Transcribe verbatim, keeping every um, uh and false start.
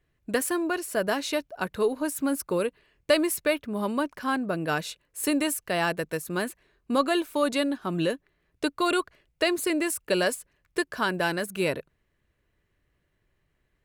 دسمبر سداہ شتھ اٹھووُہ ہَس منٛز کوٚر تٔمِس پٮ۪ٹھ محمد خان بنگاش سٕنٛدِس قیادتس منٛز مۄغل فوجن حملہٕ تہٕ کوٚرُکھ تٔمۍ سٕنٛدِس قٕلعس تہٕ خاندانس گیرٕ۔